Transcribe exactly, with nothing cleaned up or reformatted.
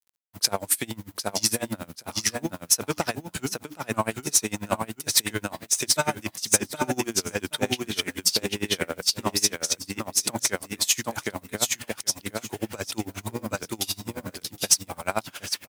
Donc ça en fait une dizaine, ça, dizaine, ça peut paraître peu, ça peut paraître en réalité c'est énorme, en réalité c'est énorme. C'est pas des petits bateaux de pêche, de pêche, non c'est des tankers, des super tankers, super tankers, des gros bateaux, gros bateaux qui passent par là,